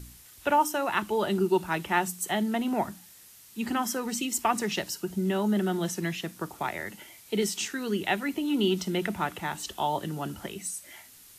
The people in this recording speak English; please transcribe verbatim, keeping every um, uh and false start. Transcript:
but also Apple and Google Podcasts and many more. You can also receive sponsorships with no minimum listenership required. It is truly everything you need to make a podcast all in one place.